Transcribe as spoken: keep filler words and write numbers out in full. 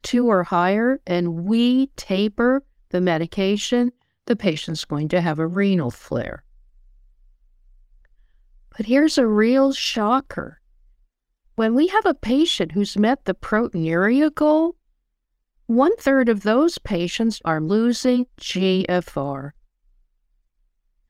two or higher, and we taper the medication, the patient's going to have a renal flare. But here's a real shocker. When we have a patient who's met the proteinuria goal, one-third of those patients are losing G F R.